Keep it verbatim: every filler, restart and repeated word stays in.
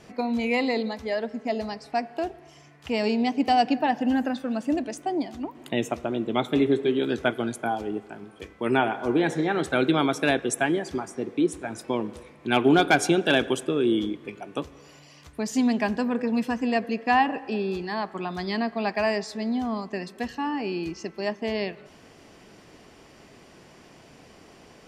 Con Miguel, el maquillador oficial de Max Factor, que hoy me ha citado aquí para hacer una transformación de pestañas, ¿no? Exactamente, más feliz estoy yo de estar con esta belleza de mujer. Pues nada, os voy a enseñar nuestra última máscara de pestañas, Masterpiece Transform. En alguna ocasión te la he puesto y te encantó. Pues sí, me encantó porque es muy fácil de aplicar y nada, por la mañana con la cara de sueño te despeja y se puede hacer